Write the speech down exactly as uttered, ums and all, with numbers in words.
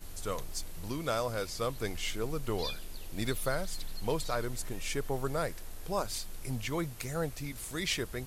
Stones. Blue Nile has something she'll adore. Need it fast? Most items can ship overnight. Plus, enjoy guaranteed free shipping